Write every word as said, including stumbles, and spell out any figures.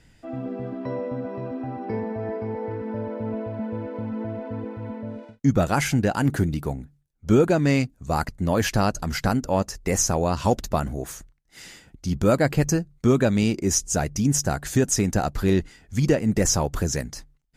Überraschende Ankündigung. Burgermeh wagt Neustart am Standort Dessauer Hauptbahnhof. Die Burgerkette Burgermeh ist seit Dienstag, vierzehnten April, wieder in Dessau präsent.